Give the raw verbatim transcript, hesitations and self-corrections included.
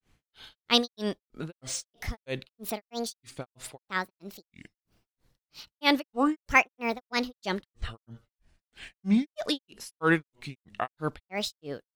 I mean, this could, considering she fell four thousand feet. And Victoria's partner, the one who jumped with her, immediately started looking at her parachute